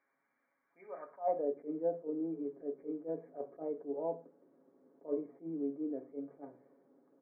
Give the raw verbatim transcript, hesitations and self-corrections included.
We will apply the changes only if the changes apply to all policy within the same class.